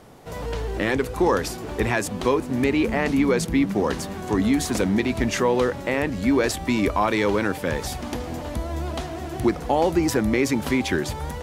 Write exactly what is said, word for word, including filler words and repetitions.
And of course, it has both MIDI and U S B ports for use as a MIDI controller and U S B audio interface. With all these amazing features,